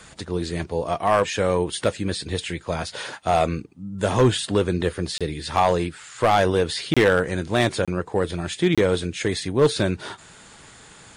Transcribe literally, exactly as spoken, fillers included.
Particular example, uh, our show, Stuff You Missed in History Class, um, the hosts live in different cities. Holly Fry lives here in Atlanta and records in our studios, and Tracy Wilson